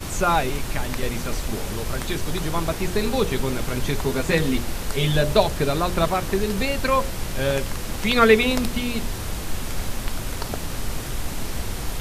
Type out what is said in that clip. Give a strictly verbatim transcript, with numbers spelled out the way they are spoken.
e Cagliari Sassuolo. Francesco Di Giovan Battista in voce con Francesco Caselli e il Doc dall'altra parte del vetro, eh, fino alle venti